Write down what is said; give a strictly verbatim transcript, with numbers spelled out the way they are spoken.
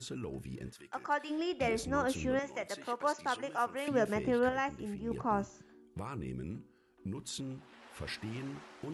Accordingly, there is no assurance that the proposed public offering will materialize in due course.